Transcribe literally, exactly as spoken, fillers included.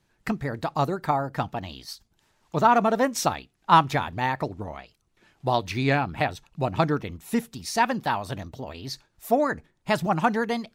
compared to other car companies. With Automotive Insight, I'm John McElroy. While G M has one hundred fifty-seven thousand employees, Ford has one hundred